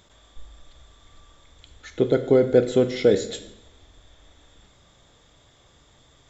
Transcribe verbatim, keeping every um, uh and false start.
что такое пятьсот шесть